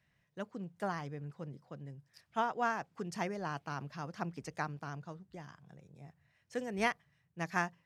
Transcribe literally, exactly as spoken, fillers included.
แล้วคุณกลายเป็นคนอีกคนนึงเพราะว่าคุณใช้เวลาตามเขาทำกิจกรรมตามเขาทุกอย่างอะไรเงี้ยซึ่งอันเนี้ยนะคะ